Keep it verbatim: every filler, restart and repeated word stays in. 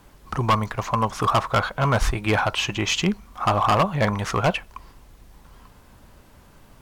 Próba mikrofonu w słuchawkach M S I G H trzydzieści. Halo, halo, jak mnie słychać?